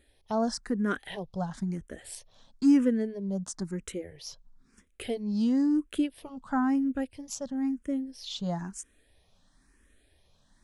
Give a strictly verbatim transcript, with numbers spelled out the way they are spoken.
Alice could not help laughing at this, even in the midst of her tears. "Can you keep from crying by considering things?" she asked.